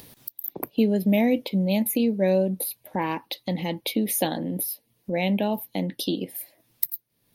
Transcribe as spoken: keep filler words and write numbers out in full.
He was married to Nancy Rhodes Pratt and had two sons, Randolph and Keith.